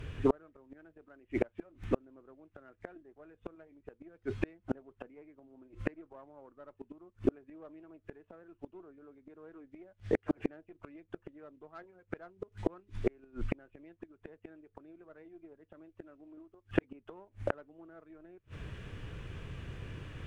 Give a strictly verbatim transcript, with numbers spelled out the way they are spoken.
llevaron reuniones de planificación donde me preguntan, alcalde, ¿cuáles son las iniciativas que a usted le gustaría que como ministerio podamos abordar a futuro? Yo les digo, a mí no me interesa ver el futuro, yo lo que quiero ver hoy día es que me financien proyectos que llevan dos años esperando con el financiamiento que ustedes tienen disponible para ello, que derechamente en algún minuto se quitó a la comuna de Río Negro.